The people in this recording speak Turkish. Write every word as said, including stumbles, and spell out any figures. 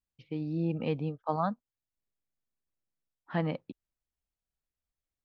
işte yiyeyim edeyim falan. Hani